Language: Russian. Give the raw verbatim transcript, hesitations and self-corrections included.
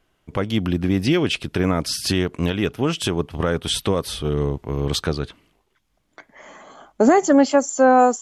Погибли две девочки тринадцати лет. Можете вот про эту ситуацию рассказать? Вы знаете, мы сейчас